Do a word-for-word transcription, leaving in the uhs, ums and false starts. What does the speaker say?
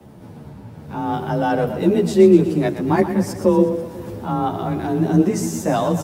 Uh, a lot of imaging, looking at the microscope uh, on, on, on these cells.